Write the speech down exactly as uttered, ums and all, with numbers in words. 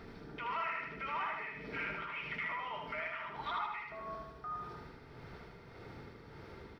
Ice cold, man. I love it.